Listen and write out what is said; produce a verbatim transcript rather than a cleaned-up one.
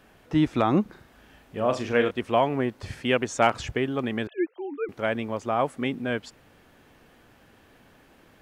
Relativ lang? Ja, es ist relativ lang mit vier bis sechs Spielern. Im Training, was läuft, mitnehmen.